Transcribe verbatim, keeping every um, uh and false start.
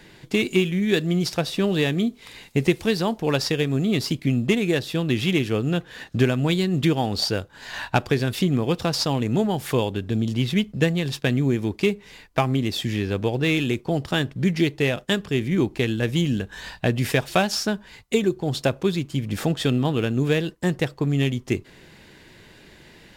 Élus, administrations et amis étaient présents pour la cérémonie ainsi qu'une délégation des Gilets jaunes de la moyenne Durance. Après un film retraçant les moments forts de deux mille dix-huit, Daniel Spagnoux évoquait, parmi les sujets abordés, les contraintes budgétaires imprévues auxquelles la ville a dû faire face et le constat positif du fonctionnement de la nouvelle intercommunalité.